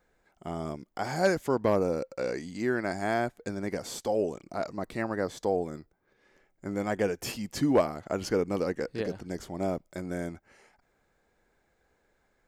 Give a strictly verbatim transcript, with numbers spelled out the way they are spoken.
Um, I had it for about a, a year and a half, and then it got stolen. I, my camera got stolen, and then I got a T two I. I just got another. I got, yeah. I got the next one up, and then